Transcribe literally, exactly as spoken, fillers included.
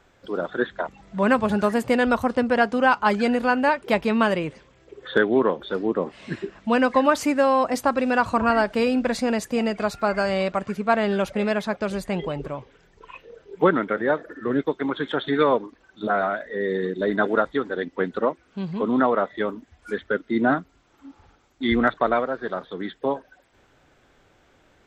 Temperatura fresca. Bueno, pues entonces tienen mejor temperatura allí en Irlanda que aquí en Madrid. Seguro, seguro. Bueno, ¿cómo ha sido esta primera jornada? ¿Qué impresiones tiene tras participar en los primeros actos de este encuentro? Bueno, en realidad lo único que hemos hecho ha sido la, eh, la inauguración del encuentro, uh-huh. con una oración vespertina y unas palabras del arzobispo